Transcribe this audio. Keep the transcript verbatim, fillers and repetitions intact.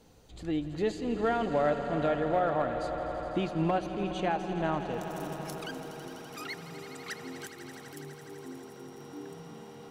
To the existing ground wire that comes out of your wire harness. These must be chassis mounted.